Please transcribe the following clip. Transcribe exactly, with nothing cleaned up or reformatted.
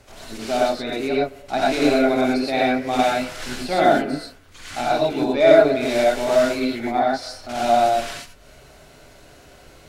Missus Oscardio, I feel everyone understands my concerns. I hope you will bear with me, therefore, these remarks. Uh,